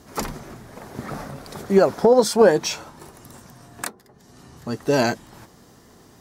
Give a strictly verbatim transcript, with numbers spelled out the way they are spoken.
You gotta pull the switch like that.